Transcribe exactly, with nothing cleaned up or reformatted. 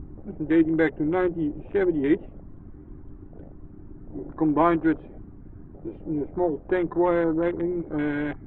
dating back to nineteen seventy-eight, combined with the small tank wagon uh,